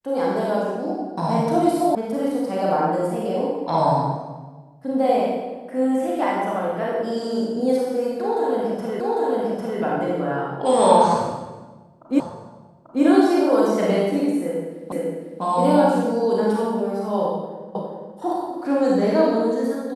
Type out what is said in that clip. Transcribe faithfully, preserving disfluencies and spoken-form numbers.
작동이 안 돼가지고 어. 배터리 속 배터리 속 자기가 만든 세계로. 어. 근데 그 세계 안에서 가니까 이, 이 녀석들이 또 다른 배터리 또 다른 배터리를 만드는 거야. 어. 이, 이런 식으로 진짜 매트릭스. 어. 이래가지고 난 저거 보면서 어, 어 그러면 내가 보는 세상도